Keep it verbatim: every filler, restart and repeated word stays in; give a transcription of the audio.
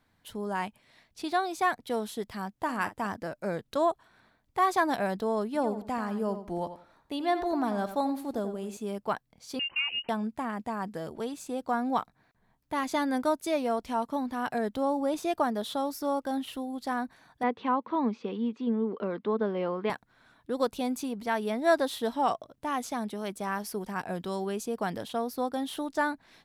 出来，其中一项就是它大大的耳朵。大象的耳朵又大又薄，里面布满了丰富的微血管，形成大大的微血管网。大象能够借由调控它耳朵微血管的收缩跟舒张，来调控血液进入耳朵的流量。如果天气比较炎热的时候，大象就会加速它耳朵微血管的收缩跟舒张，